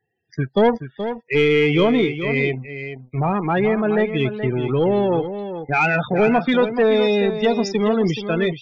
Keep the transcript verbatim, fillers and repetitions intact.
זה טוב, יוני, מה יהיה עם אלגרי? כאילו לא... אנחנו רואים אפילו את דייגו סימיוני משתנה.